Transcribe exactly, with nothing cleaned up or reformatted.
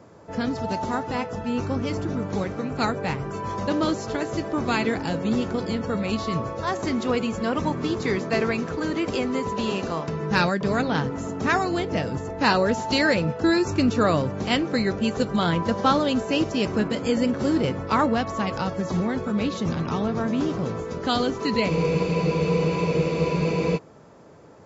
Comes with a Carfax Vehicle History Report from Carfax, the most trusted provider of vehicle information. Plus, enjoy these notable features that are included in this vehicle: power door locks, power windows, power steering, cruise control. And for your peace of mind, the following safety equipment is included. Our website offers more information on all of our vehicles. Call us today.